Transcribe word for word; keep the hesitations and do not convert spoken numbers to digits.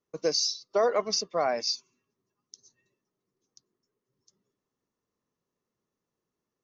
with the start of a surprise.